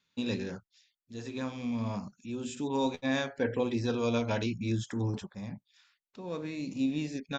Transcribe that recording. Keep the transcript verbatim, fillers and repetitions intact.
नहीं लगेगा। जैसे कि हम यूज टू हो गए हैं, पेट्रोल डीजल वाला गाड़ी यूज टू हो चुके हैं, तो अभी ईवीज इतना